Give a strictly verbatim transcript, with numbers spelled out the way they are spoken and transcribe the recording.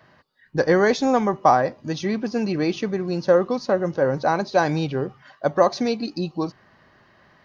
The irrational number pi, which represents the ratio between circle's circumference and its diameter, approximately equals